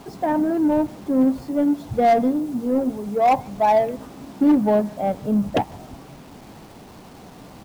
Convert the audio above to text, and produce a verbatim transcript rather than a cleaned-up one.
His family moved to Swindale, New York while he was an infant.